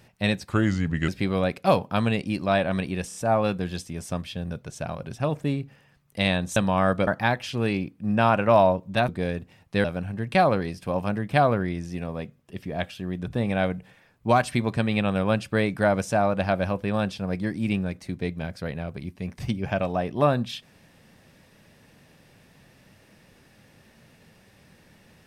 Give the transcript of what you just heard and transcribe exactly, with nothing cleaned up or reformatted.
And it's crazy because people are like, oh, I'm going to eat light. I'm going to eat a salad. There's just the assumption that the salad is healthy. And some are, but are actually not at all that good. They're eleven hundred calories, twelve hundred calories, you know, like if you actually read the thing. And I would watch people coming in on their lunch break, grab a salad to have a healthy lunch. And I'm like, you're eating like two Big Macs right now, but you think that you had a light lunch.